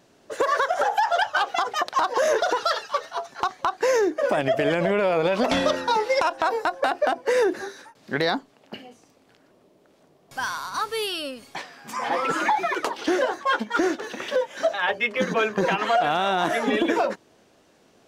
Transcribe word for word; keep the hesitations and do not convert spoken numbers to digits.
పని పిల్లని కూడా వదలట్లేదు. రెడీయా? Bobby attitude bulb కనబడ